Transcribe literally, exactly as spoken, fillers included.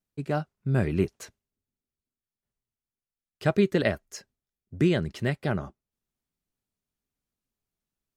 möjligt. Kapitel ett. Benknäckarna.